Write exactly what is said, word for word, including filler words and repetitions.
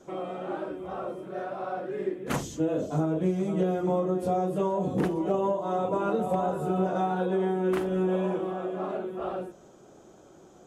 علی مرتضی هولا ابوالفضل علی